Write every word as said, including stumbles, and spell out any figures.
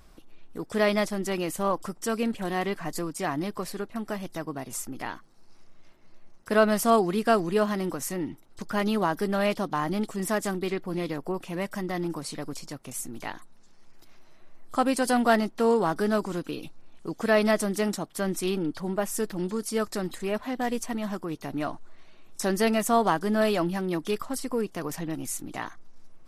우크라이나 전쟁에서 극적인 변화를 가져오지 않을 것으로 평가했다고 말했습니다. 그러면서 우리가 우려하는 것은 북한이 와그너에 더 많은 군사 장비를 보내려고 계획한다는 것이라고 지적했습니다. 커비 조 장관은 또 와그너 그룹이 우크라이나 전쟁 접전지인 돈바스 동부 지역 전투에 활발히 참여하고 있다며 전쟁에서 와그너의 영향력이 커지고 있다고 설명했습니다.